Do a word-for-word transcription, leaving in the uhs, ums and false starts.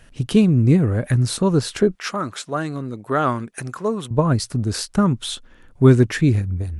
He came nearer and saw the stripped trunks lying on the ground and close by stood the stumps where the tree had been.